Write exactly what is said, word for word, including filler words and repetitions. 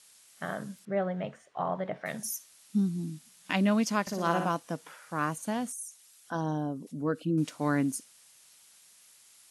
um, really makes all the difference. Mm-hmm. I know we talked That's a lot, lot about the process of working towards